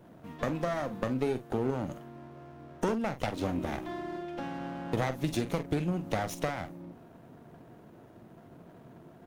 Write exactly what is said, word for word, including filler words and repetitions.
ਬੰਦਾ ਬੰਦੇ ਕੋਲੋਂ ਓਲਾ ਕਰ ਜਾਂਦਾ। ਰੱਬ ਵੀ ਜੇਕਰ ਪਹਿਲੋਂ ਦੱਸਦਾ